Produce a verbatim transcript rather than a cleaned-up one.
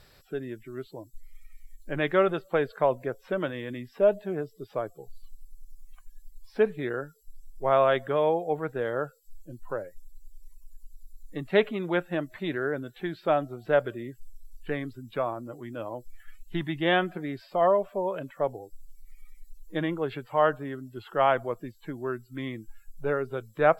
city of Jerusalem. And they go to this place called Gethsemane, and he said to his disciples, "Sit here while I go over there and pray." And taking with him Peter and the two sons of Zebedee, James and John that we know, he began to be sorrowful and troubled. In English, it's hard to even describe what these two words mean. There is a depth